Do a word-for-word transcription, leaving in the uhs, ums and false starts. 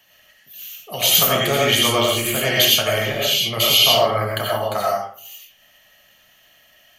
Els territoris de les diferents parelles no se solen encavalcar.